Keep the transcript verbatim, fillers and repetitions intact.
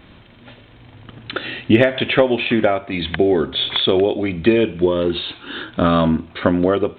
you have to troubleshoot out these boards. So what we did was, um, from where the